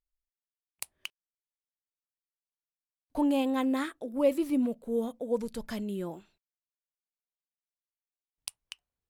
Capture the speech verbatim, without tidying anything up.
Kung'eng'ana gwĩ thithimũkwo gũthutũkanio.